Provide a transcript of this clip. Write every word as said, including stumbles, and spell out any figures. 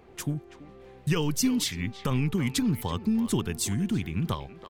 初，要坚持党对政法工作的绝对领导，